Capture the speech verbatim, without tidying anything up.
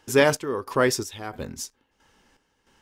disaster or crisis happens,